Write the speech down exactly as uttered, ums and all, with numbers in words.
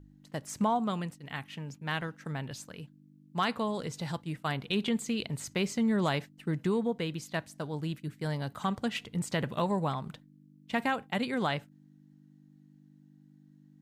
that small moments and actions matter tremendously. My goal is to help you find agency and space in your life through doable baby steps that will leave you feeling accomplished instead of overwhelmed. Check out Edit Your Life